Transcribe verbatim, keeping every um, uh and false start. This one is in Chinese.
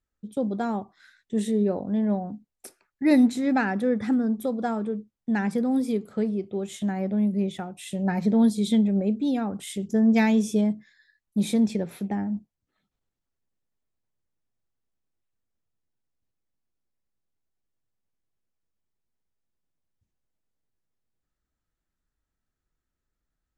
做不到，就是有那种认知吧，就是他们做不到，就哪些东西可以多吃，哪些东西可以少吃，哪些东西甚至没必要吃，增加一些你身体的负担。